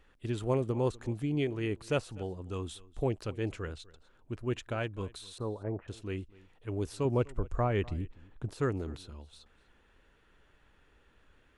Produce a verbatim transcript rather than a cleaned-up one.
It is one of the most conveniently accessible of those points of interest with which guidebooks so anxiously and with so much propriety concern themselves.